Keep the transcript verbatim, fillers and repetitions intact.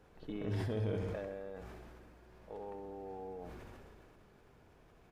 que é, o,